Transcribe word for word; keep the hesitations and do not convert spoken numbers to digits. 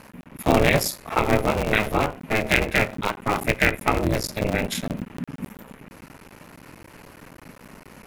Forrest, however, never patented or profited from his invention.